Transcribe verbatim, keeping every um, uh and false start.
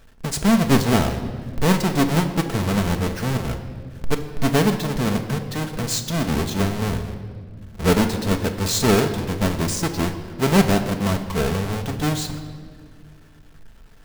In spite of his love, Bertie did not become an avid dreamer, but developed into an active and studious young man, ready to take up the sword to defend his city whenever it might call on him to do so.